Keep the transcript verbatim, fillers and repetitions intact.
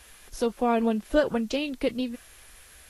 so far on one foot when Jane couldn't even